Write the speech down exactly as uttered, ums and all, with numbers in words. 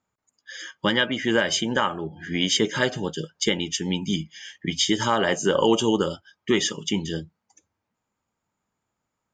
玩家必须在新大陆与一些开拓者建立殖民地，与其他来自欧洲的对手竞争。